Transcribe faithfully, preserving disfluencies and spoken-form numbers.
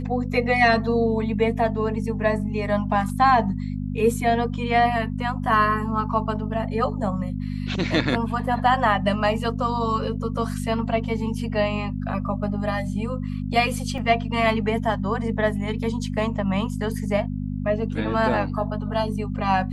por ter ganhado o Libertadores e o Brasileiro ano passado, esse ano eu queria tentar uma Copa do Brasil. Eu não, né? Eu não vou tentar nada, mas eu tô, eu tô torcendo para que a gente ganhe a Copa do Brasil. E aí, se tiver que ganhar Libertadores e Brasileiro, que a gente ganhe também, se Deus quiser. Mas eu queria uma Verdade. Copa do Brasil para